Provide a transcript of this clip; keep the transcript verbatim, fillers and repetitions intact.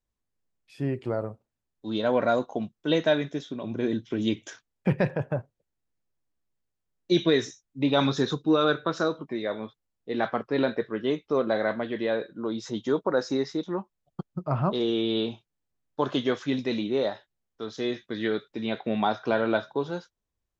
Sí, claro. Hubiera borrado completamente su nombre del proyecto. Y pues, digamos, eso pudo haber pasado porque, digamos, en la parte del anteproyecto, la gran mayoría lo hice yo, por así decirlo, Ajá, eh, porque yo fui el de la idea. Entonces, pues yo tenía como más claras las cosas.